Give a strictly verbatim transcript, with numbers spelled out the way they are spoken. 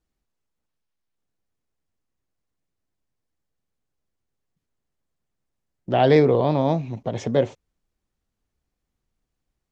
Dale, bro, no, me parece perfecto.